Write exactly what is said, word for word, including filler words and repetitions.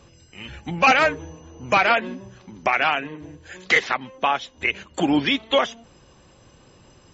Varán, varán, varán, que zampaste crudito as...